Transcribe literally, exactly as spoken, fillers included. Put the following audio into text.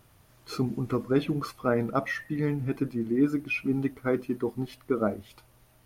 Zum unterbrechungsfreien Abspielen hätte die Lesegeschwindigkeit jedoch nicht gereicht.